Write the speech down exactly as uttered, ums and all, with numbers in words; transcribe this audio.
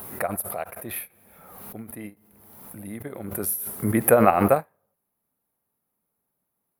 ganz praktisch um die Liebe, um das Miteinander.